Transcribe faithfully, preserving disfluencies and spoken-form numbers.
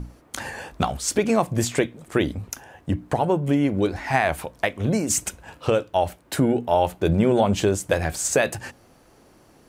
Now, speaking of District three, you probably would have at least heard of two of the new launches that have set